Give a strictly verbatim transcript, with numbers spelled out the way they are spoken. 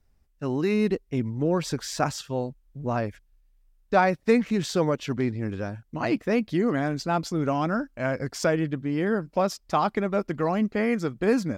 to lead a more successful life. Di, thank you so much for being here today. Mike, thank you, man. It's an absolute honor. Uh, excited to be here. Plus, talking about the growing pains of business.